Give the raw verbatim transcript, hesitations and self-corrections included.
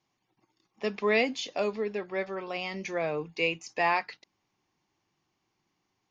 The bridge over the River Landro dates back